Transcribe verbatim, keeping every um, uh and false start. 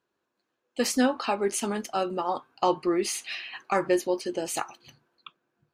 The snow-covered summits of Mount Elbrus are visible to the south.